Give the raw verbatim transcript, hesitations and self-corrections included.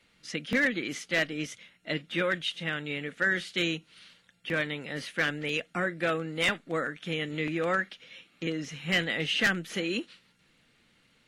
Security Studies at Georgetown University. Joining us from the Argo Network in New York is Hena Shamsi.